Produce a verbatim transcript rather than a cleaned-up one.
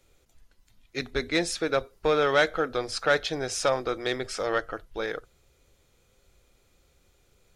It begins with a puller record on scratching a sound that mimics a record player.